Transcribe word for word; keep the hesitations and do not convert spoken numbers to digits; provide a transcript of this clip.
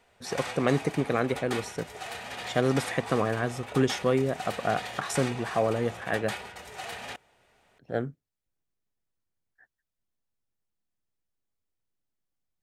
نفسي اكتر، مع ان التكنيكال عندي حلو، بس مش عايز بس في حته معينه، عايز كل شويه ابقى احسن من اللي حواليا في حاجه، فاهم؟